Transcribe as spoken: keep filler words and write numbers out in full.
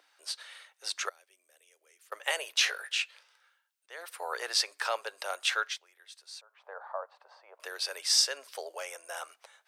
is driving many away from any church. Therefore, it is incumbent on church leaders to search their hearts to see if there is any sinful way in them